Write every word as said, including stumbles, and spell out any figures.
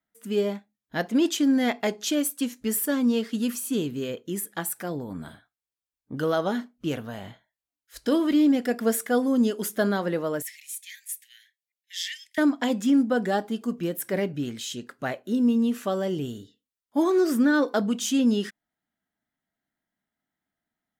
отмеченное отчасти в писаниях Евсевия из Аскалона. Глава первая. В то время, как в Аскалоне устанавливалось христианство, жил там один богатый купец-корабельщик по имени Фалалей. Он узнал об учении